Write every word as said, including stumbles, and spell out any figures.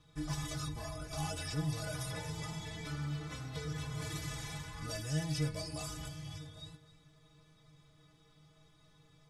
الأخبار على جوهر اف ام. منال جاب الله.